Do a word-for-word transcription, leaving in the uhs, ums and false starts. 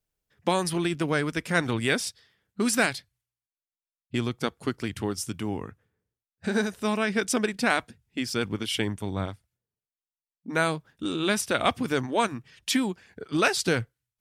Bonds will lead the way with a candle, yes? Who's that?" He looked up quickly towards the door. "Thought I heard somebody tap," he said with a shameful laugh. "Now, Lester, up with him. One, two, Lester!"